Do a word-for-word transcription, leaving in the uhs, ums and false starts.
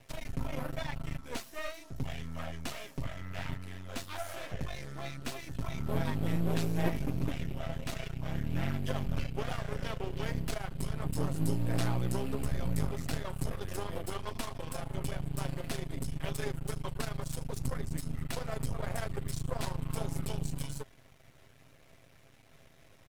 We're back in the day. Wait, wait, wait, wait, back in the day. I said wait, wait, wait, wait, back in the day. Wait, wait, wait, wait, back. Yo, well I remember way back when I first moved to Alley, rolled the rail, it was stale for the drama. Well my mama left and wept like a baby. I lived with my grandma, shit was crazy. But I knew I had to be strong, cause most